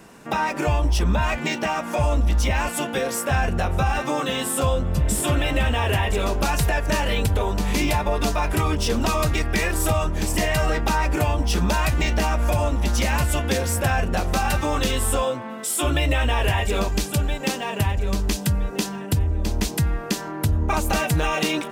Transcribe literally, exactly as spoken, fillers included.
Погромче магнитофон, ведь я суперстар, давай в унисон. Сунь меня на радио, поставь на рингтон, и я буду покруче многих персон. Сделай погромче магнитофон, ведь я суперстар, давай в унисон. Сунь меня на радио, сунь меня на радио, поставь на рингтон.